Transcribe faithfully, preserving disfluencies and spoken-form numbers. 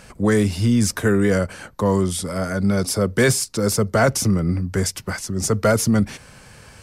where his career goes, uh, and it's a best, it's a batsman, best batsman, it's a batsman.